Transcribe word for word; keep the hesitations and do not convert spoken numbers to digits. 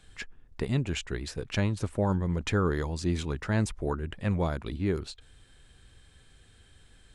to industries that change the form of materials easily transported and widely used.